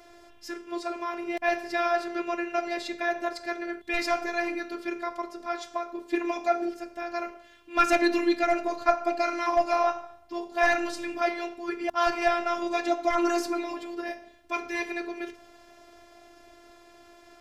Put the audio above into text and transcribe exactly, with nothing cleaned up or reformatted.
सिर्फ मुसलमान ये एहतजाज मेमोरेंडम या शिकायत दर्ज करने में पेश आते रहेंगे तो फिर परस्त भाजपा को फिर मौका मिल सकता है। अगर मजहबी ध्रुवीकरण को खत्म करना होगा तो गैर मुस्लिम भाइयों को भी आगे आना होगा जो कांग्रेस में मौजूद है, पर देखने को मिलता